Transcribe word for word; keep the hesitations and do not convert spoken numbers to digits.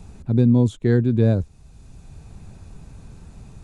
I've been most scared to death.